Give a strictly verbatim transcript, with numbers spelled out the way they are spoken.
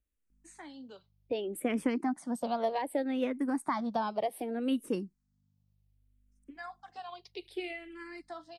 Sendo. Sim, você achou então que se você me levasse eu não ia gostar de dar um abracinho no Mickey? Não, porque era muito pequena e talvez